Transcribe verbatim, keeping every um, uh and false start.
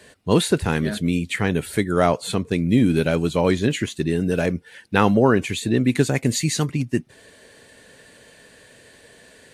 Most of the time, yeah. it's me trying to figure out something new that I was always interested in that I'm now more interested in because I can see somebody that